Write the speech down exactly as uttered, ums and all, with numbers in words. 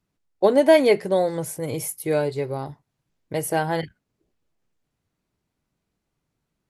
O neden yakın olmasını istiyor acaba? Mesela hani